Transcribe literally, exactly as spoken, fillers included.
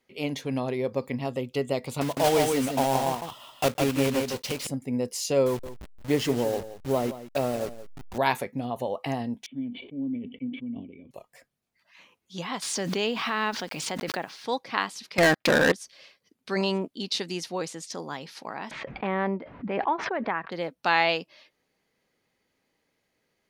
into an audiobook and how they did that, because I'm always, always in awe of being able to take something that's so visual, like a graphic novel, and transform it into an audiobook. Yes, so they have, like I said, they've got a full cast of characters bringing each of these voices to life for us. And they also adapted it by